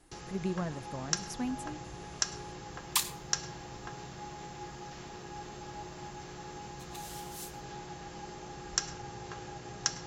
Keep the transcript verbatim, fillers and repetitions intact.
Could it be one of the thorns at Swainson?